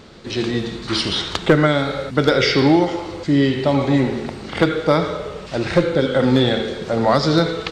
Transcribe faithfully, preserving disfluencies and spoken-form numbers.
جديد بسوسة. كما بدأ الشروع في تنظيم خطة الخطة الأمنية المعززة